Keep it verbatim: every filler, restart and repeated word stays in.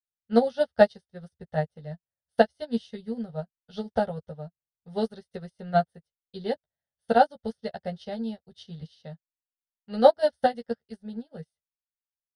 но уже в качестве воспитателя, совсем еще юного, желторотого, в возрасте восемнадцати лет, сразу после окончания училища. Многое в садиках изменилось.